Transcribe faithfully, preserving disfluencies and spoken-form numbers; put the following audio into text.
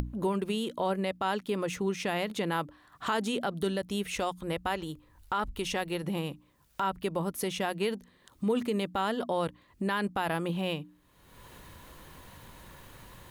गोंडवी और नेपाल के मशहूर शायर जनाब हाजी अब्दुल लतीफ़ शौक़ नेपाली आपके शागिर्द हैं। आपके बहुत से शागिर्द मुल्क नेपाल और नानपारा में हैं।